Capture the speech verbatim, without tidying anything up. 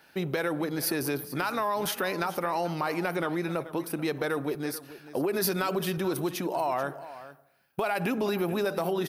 Be better witnesses. It's not in our own strength, not in our own might. You're not going to read enough books to be a better witness. A witness is not what you do, it's what you are. But I do believe if we let the Holy